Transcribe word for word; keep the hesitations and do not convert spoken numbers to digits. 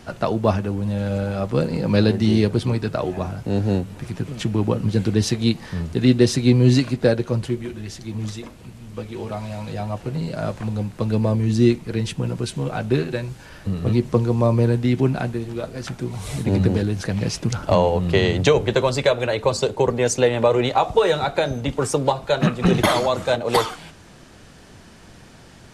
tak ubah dia punya apa ni melodi apa semua kita tak ubah. Mm-hmm. Tapi kita cuba buat macam tu dari segi mm. jadi dari segi muzik kita ada contribute dari segi muzik bagi orang yang yang apa ni uh, penggemar muzik, arrangement apa semua ada, dan mm-hmm. bagi penggemar melodi pun ada juga kat situ. Jadi mm-hmm. kita balancekan kat situ lah. Oh, okey. Jom kita kongsikan mengenai konsert Kurnia Slam yang baru ini. Apa yang akan dipersembahkan dan juga ditawarkan oleh